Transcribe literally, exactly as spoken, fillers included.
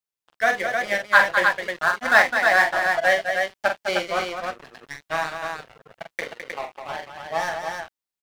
ก็เดี๋ยวก็เนี่ยอาจจะเป็นเป็นที่ใหม่ที่ใหม่ได้ได้ได้ชัดเจนว่าว่าเป็นเป็นออกไปว่า